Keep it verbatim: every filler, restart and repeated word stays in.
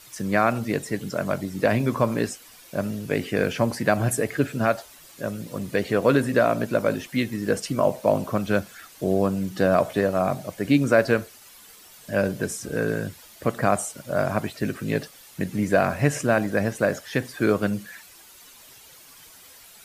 vierzehn Jahren. Sie erzählt uns einmal, wie sie da hingekommen ist, ähm, welche Chance sie damals ergriffen hat ähm, und welche Rolle sie da mittlerweile spielt, wie sie das Team aufbauen konnte. Und äh, auf der auf der Gegenseite äh, des äh, Podcasts äh, habe ich telefoniert mit Lisa Hessler. Lisa Hessler ist Geschäftsführerin